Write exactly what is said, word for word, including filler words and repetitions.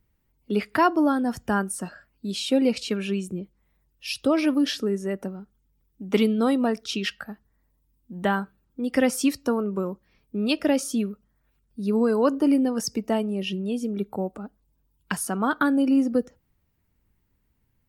Легка была она в танцах, еще легче в жизни. Что же вышло из этого? Дрянной мальчишка. Да, некрасив-то он был, некрасив. Его и отдали на воспитание жене землекопа. А сама Анна Элизабет